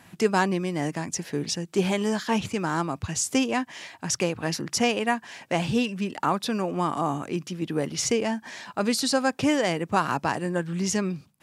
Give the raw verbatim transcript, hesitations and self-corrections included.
Det var nemlig en adgang til følelser. Det handlede rigtig meget om at præstere og skabe resultater, være helt vildt autonomer og individualiseret. Og hvis du så var ked af det på arbejdet, når du ligesom